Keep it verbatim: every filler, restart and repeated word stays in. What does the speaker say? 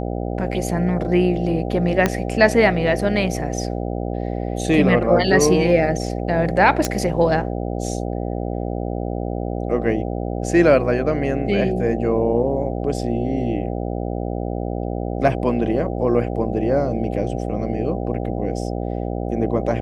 ¿Para qué es tan horrible? ¿Qué amigas, qué clase de amigas son esas? Sí, que me roban las yo... ideas. La verdad, pues que se joda. Ok. Sí, la verdad, yo también, sí. este, yo, pues sí, la expondría, o lo expondría en mi caso si fuera un amigo, porque pues, fin de cuentas,